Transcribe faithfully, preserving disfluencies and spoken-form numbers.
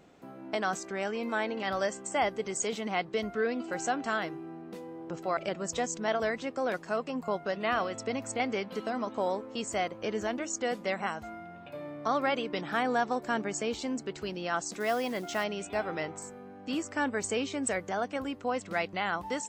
An Australian mining analyst said the decision had been brewing for some time. Before, it was just metallurgical or coking coal, but now it's been extended to thermal coal. He said, "It is understood there have already been high-level conversations between the Australian and Chinese governments. These conversations are delicately poised right now. This